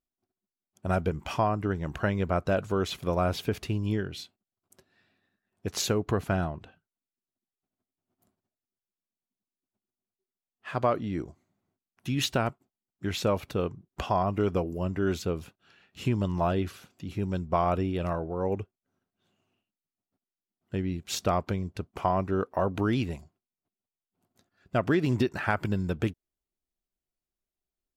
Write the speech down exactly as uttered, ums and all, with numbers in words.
And I've been pondering and praying about that verse for the last fifteen years. It's so profound. How about you? Do you stop yourself to ponder the wonders of human life, the human body, and our world? Maybe stopping to ponder our breathing. Now, breathing didn't happen in the big